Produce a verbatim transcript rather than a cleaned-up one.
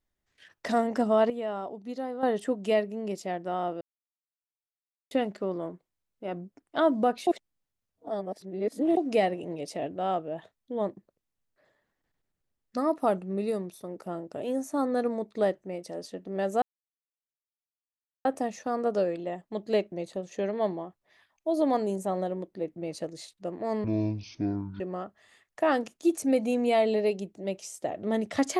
Kanka var ya o bir ay var ya çok gergin geçerdi abi. Çünkü oğlum. Ya abi bak şu anlatabiliyorsun. Çok gergin geçerdi abi. Ulan ne yapardım biliyor musun kanka? İnsanları mutlu etmeye çalışırdım. Ya zaten şu anda da öyle. Mutlu etmeye çalışıyorum ama o zaman da insanları mutlu etmeye çalıştım. Ondan sonra kanka gitmediğim yerlere gitmek isterdim. Hani kaçar